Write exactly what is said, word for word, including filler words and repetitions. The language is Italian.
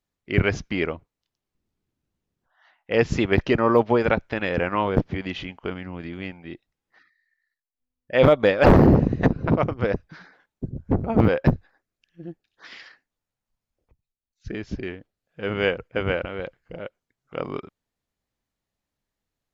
Il respiro. Eh sì, perché non lo puoi trattenere, no? Per più di cinque minuti, quindi... Eh vabbè, vabbè, vabbè. Sì, sì, è vero, è vero, è vero. Quando-